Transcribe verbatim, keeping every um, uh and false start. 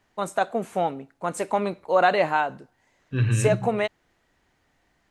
quando você está com fome, quando você come horário errado. Você ia Uhum. comer